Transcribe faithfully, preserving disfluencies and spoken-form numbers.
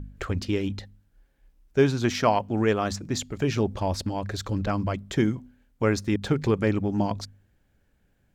twenty-eight. Those as a sharp will realise that this provisional pass mark has gone down by two, whereas the total available marks